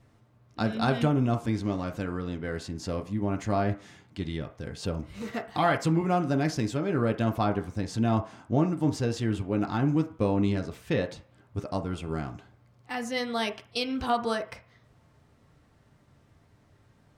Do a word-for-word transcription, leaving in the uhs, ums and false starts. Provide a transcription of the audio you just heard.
I've mm-hmm. I've done enough things in my life that are really embarrassing. So if you want to try, giddy up there. So, all right. So moving on to the next thing. So I made her write down five different things. So now one of them says here is when I'm with Bo and he has a fit with others around. As in like in public.